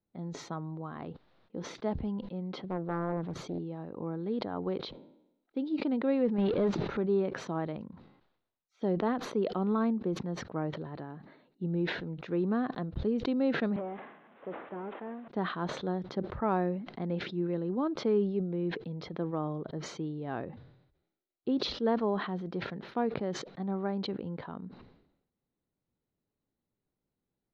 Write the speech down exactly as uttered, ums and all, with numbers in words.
in some way. You're stepping into the role of a C E O or a leader, which I think you can agree with me is pretty exciting. So that's the online business growth ladder. You move from dreamer, and please do move from here, to starter, to hustler, to pro, and if you really want to, you move into the role of C E O. Each level has a different focus and a range of income.